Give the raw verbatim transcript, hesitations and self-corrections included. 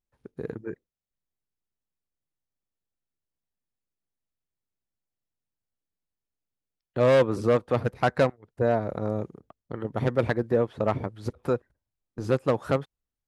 ب- اه بالظبط، واحد حكم وبتاع. آه انا بحب الحاجات دي قوي بصراحة، بالذات بالذات لو خمسة.